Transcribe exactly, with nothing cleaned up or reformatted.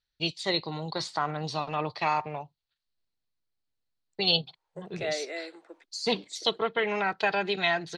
Svizzeri comunque stanno in zona Locarno, quindi Okay, è un po' più sì, sto difficile. proprio in una terra di mezzo.